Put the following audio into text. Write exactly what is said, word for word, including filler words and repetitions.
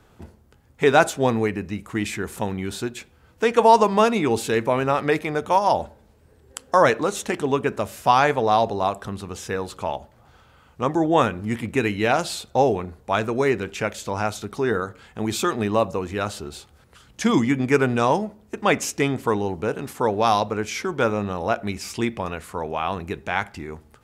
Hey, that's one way to decrease your phone usage. Think of all the money you'll save by not making the call. All right, let's take a look at the five allowable outcomes of a sales call. Number one, you could get a yes. Oh, and by the way, the check still has to clear, and we certainly love those yeses. Two, you can get a no. It might sting for a little bit and for a while, but it's sure better than to let me sleep on it for a while and get back to you.